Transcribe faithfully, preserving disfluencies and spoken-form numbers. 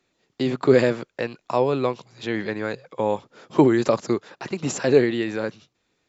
If you could have an hour long conversation with anyone or who would you talk to? I think decided already this one